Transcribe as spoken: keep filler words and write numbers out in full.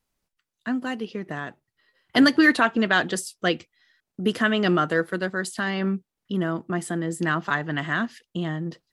I'm glad to hear that. And like we were talking about just like becoming a mother for the first time, you know, my son is now five and a half, and